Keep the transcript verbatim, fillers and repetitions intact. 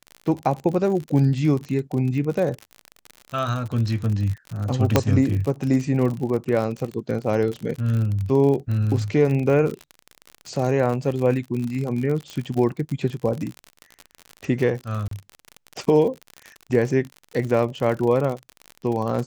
तो आपको पता है वो कुंजी होती है, कुंजी पता है? हाँ हाँ, कुंजी कुंजी, हाँ अब वो छोटी सी पतली होती है। पतली सी नोटबुक होती है, आंसर्स होते हैं सारे उसमें। हम्म। तो हम्म। उसके अंदर सारे आंसर्स वाली कुंजी हमने उस स्विच बोर्ड के पीछे छुपा दी। ठीक है। हाँ। तो जैसे एग्जाम स्टार्ट हुआ ना, तो वहां